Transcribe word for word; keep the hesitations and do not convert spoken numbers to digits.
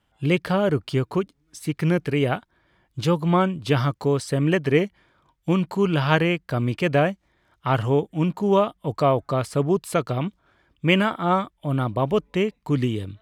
ᱞᱮᱠᱷᱟ ᱨᱩᱠᱷᱭᱟᱹ ᱠᱩᱡ ᱥᱤᱠᱱᱟᱹᱛ ᱨᱮᱭᱟᱜ ᱡᱳᱜᱢᱟᱱ ᱡᱟᱦᱟᱸᱠᱚ ᱥᱮᱢᱞᱮᱫ ᱨᱮ ᱩᱱᱠᱩ ᱞᱟᱦᱟᱨᱮ ᱠᱟᱹᱢᱤ ᱠᱮᱫᱟᱭ, ᱟᱨᱦᱚᱸ ᱩᱱᱠᱩᱣᱟᱜ ᱚᱠᱟ ᱚᱠᱟ ᱥᱟᱹᱵᱩᱫᱽ ᱥᱟᱠᱟᱢ ᱢᱮᱱᱟᱜᱼᱟ ᱚᱱᱟ ᱵᱟᱵᱚᱫ ᱛᱮ ᱠᱩᱞᱤᱭᱮᱢ ᱾